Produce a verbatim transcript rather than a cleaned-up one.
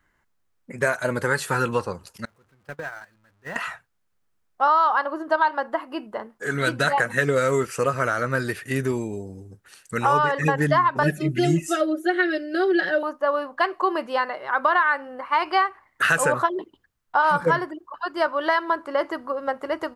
ده انا ما تابعتش فهد البطل، انا كنت متابع المداح. اه انا كنت متابعه المداح جدا المداح كان جدا. حلو قوي بصراحه، والعلامه اللي في ايده، وان هو اه بيقابل المداح بس ضيف وصف ابليس. وصحى من النوم، لا و- وكان كوميدي يعني عباره عن حاجه. هو حسن. خالد. اه خالد الكوميديا بيقول لها اما انت لقيت الج- ما انت لقيت